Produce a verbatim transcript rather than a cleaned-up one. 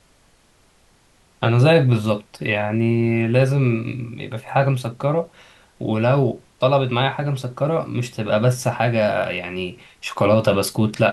انا زيك بالظبط يعني. لازم يبقى في حاجه مسكره، ولو طلبت معايا حاجه مسكره مش تبقى بس حاجه يعني شوكولاته بسكوت، لا.